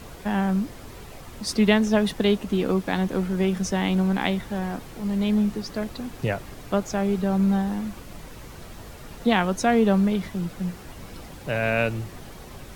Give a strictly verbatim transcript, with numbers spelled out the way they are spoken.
ehm, studenten zou spreken die ook aan het overwegen zijn om een eigen onderneming te starten. Ja. Wat zou je dan, uh, ja, wat zou je dan meegeven? Uh,